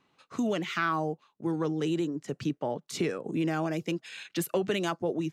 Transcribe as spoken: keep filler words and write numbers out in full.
who and how we're relating to people too, you know? And I think just opening up what we